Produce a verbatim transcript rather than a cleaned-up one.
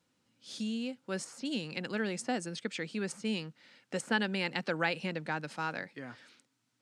he was seeing, and it literally says in Scripture, he was seeing the Son of Man at the right hand of God the Father. Yeah.